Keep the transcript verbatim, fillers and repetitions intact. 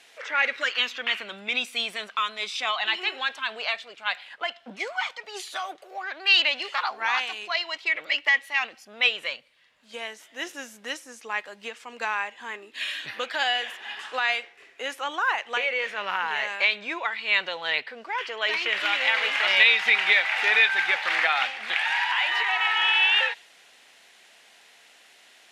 Try to play instruments in the mini seasons on this show, and I think one time we actually tried. Like, you have to be so coordinated. You got a right. lot to play with here to make that sound. It's amazing. Yes, this is this is like a gift from God, honey, because like it's a lot. Like it is a lot, yeah. and you are handling it. Congratulations on everything. Amazing gift. It is a gift from God.